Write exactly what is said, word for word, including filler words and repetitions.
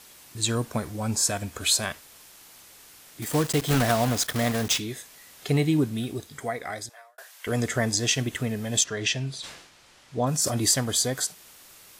zero point one seven percent. Before taking the helm as Commander-in-Chief, Kennedy would meet with Dwight Eisenhower during the transition between administrations. Once, on December sixth,